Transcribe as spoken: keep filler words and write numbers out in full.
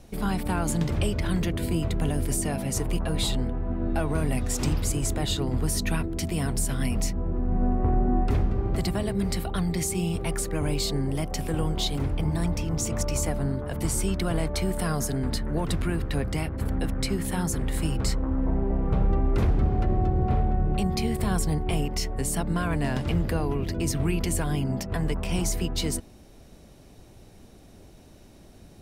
five thousand eight hundred feet below the surface of the ocean, a Rolex Deep Sea Special was strapped to the outside. The development of undersea exploration led to the launching in nineteen sixty-seven of the Sea Dweller two thousand, waterproof to a depth of two thousand feet. In two thousand eight, the Submariner in gold is redesigned and the case features